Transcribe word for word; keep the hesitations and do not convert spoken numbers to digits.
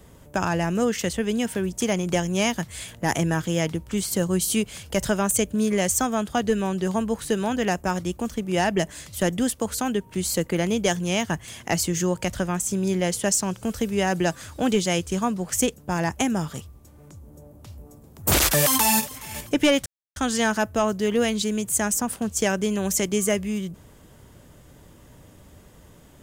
par la Moche Revenue Authority l'année dernière. La M R A a de plus reçu quatre-vingt-sept mille cent vingt-trois demandes de remboursement de la part des contribuables, soit douze pour cent de plus que l'année dernière. À ce jour, quatre-vingt-six mille soixante contribuables ont déjà été remboursés par la M R A. Et puis à l'étranger, un rapport de l'O N G Médecins sans frontières dénonce des abus